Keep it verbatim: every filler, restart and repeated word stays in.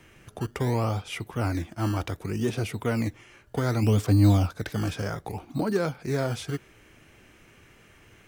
kutoa shukrani ama hata kurejesha shukrani kwa yale ambayo umefanywa katika maisha yako. Moja ya shirika